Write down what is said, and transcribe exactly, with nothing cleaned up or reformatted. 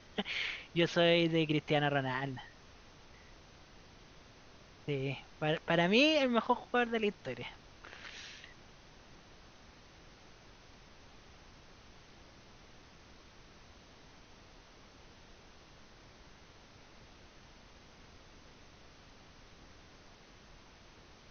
Yo soy de Cristiano Ronaldo. Sí, para, para mí el mejor jugador de la historia.